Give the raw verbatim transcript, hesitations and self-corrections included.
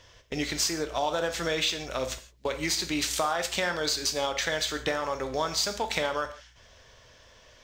And you can see that all that information of what used to be five cameras is now transferred down onto one simple camera.